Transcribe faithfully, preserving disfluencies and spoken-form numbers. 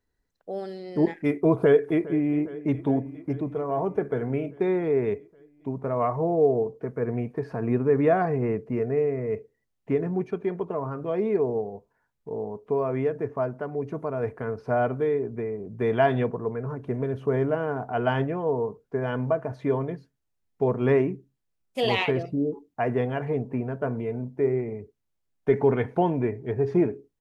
Tú- un, y, usted- y, y, y tu, y tu trabajo te permite, tu trabajo te permite salir de viaje. ¿Tiene, tienes mucho tiempo trabajando ahí o, o todavía te falta mucho para descansar de, de- del año? Por lo menos aquí en Venezuela, al año te dan vacaciones por ley. No sé claro. si allá en Argentina también te, te corresponde. Es decir,